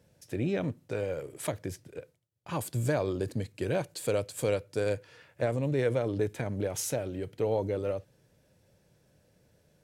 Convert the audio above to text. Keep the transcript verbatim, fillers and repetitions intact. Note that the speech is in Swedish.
extremt eh, faktiskt haft väldigt mycket rätt. För att, för att eh, även om det är väldigt hemliga säljuppdrag eller att